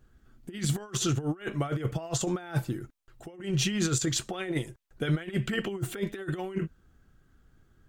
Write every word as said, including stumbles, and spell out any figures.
These verses were written by the Apostle Matthew, quoting Jesus explaining that many people who think they're going to